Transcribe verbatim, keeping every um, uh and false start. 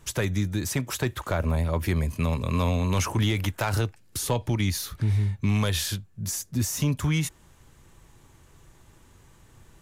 gostei de, de, sempre gostei de tocar, não é? Obviamente, não, não, não escolhi a guitarra só por isso, uhum. mas de, de, sinto isso.